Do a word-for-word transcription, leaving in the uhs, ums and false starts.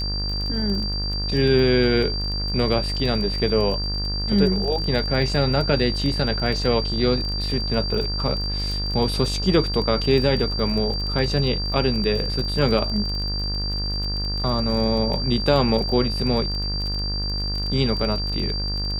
うん。するのが好きなんですけど、例えば大きな会社の中で小さな会社を起業するってなったらか、もう組織力とか経済力がもう会社にあるんで、そっちのが、うん、あのーリターンも効率もいいのかなっていう。